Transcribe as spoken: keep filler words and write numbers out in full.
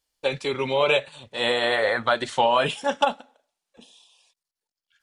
Senti un rumore e vai di fuori.